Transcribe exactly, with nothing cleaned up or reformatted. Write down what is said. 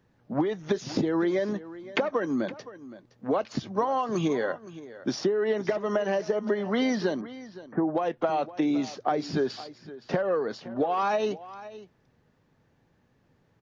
with the Syrian government. What's wrong here? The Syrian government has every reason to wipe out these ISIS terrorists. Why?